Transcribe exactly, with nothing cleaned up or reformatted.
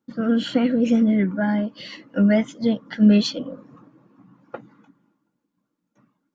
It was represented by a resident commissioner.